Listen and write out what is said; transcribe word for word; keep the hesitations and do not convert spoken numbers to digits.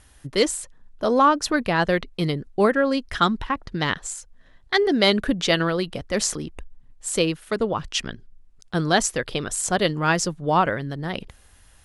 This, the logs were gathered in an orderly, compact mass, and the men could generally get their sleep, save for the watchman, unless there came a sudden rise of water in the night.